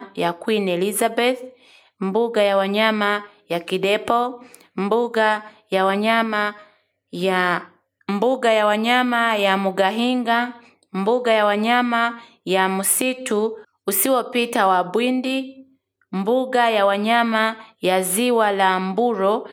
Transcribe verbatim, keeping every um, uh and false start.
ya Queen Elizabeth, mbuga ya wanyama ya Kidepo, mbuga ya wanyama ya mbuga ya wanyama ya Mugahinga, mbuga ya wanyama ya msitu usiopita wa Bwindi, mbuga ya wanyama ya Ziwa la Mburo